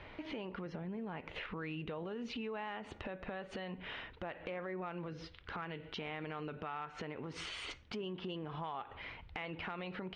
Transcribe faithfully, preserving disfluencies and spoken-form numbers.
I think was only like three dollars U S per person, but everyone was kind of jamming on the bus and it was stinking hot. And coming from